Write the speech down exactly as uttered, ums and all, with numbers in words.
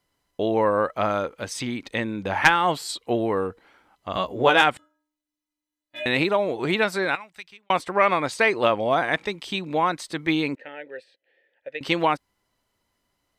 or uh, a seat in the House or uh, whatever. And he don't. He doesn't. I don't think he wants to run on a state level. I, I think he wants to be in Congress. I think he wants